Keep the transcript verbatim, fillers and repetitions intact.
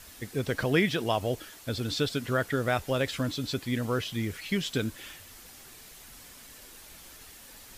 at the collegiate level as an assistant director of athletics, for instance, at the University of Houston.